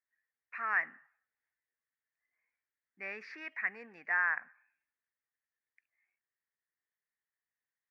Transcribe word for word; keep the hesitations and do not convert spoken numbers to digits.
반. 네 시 반입니다.